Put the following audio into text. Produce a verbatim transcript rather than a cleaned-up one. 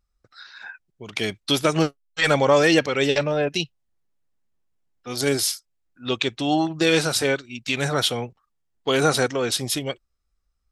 porque tú estás muy enamorado de ella, pero ella no de ti. Entonces, lo que tú debes hacer, y tienes razón, puedes hacerlo es encima.